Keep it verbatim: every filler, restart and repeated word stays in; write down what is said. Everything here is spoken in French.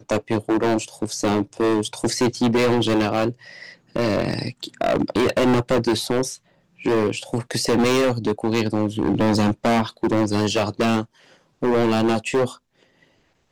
tapis roulant, je trouve c'est un peu, je trouve cette idée en général, euh, elle n'a pas de sens. Je, je trouve que c'est meilleur de courir dans, dans un parc ou dans un jardin ou dans la nature.